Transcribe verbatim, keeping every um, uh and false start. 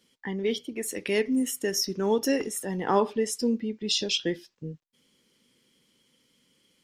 Ein wichtiges Ergebnis der Synode ist eine Auflistung biblischer Schriften.